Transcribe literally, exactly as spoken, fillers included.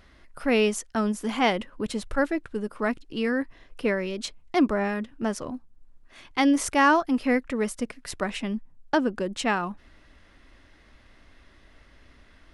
Craze owns the head, which is perfect with the correct ear carriage and broad muzzle, and the scowl and characteristic expression of a good chow.